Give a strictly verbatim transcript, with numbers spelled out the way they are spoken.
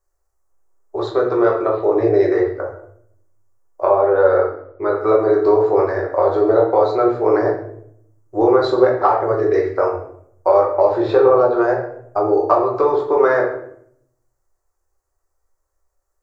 उसमें तो मैं अपना फ़ोन ही नहीं देखता। और अ, मतलब मेरे दो फ़ोन हैं, और जो मेरा पर्सनल फ़ोन है वो मैं सुबह आठ बजे देखता हूँ। और ऑफिशियल वाला जो है, अब वो अब तो उसको मैं